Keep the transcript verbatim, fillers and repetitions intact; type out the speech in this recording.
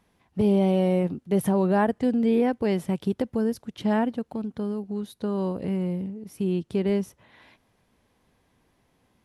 de desahogarte un día, pues aquí te puedo escuchar yo con todo gusto. Eh, si quieres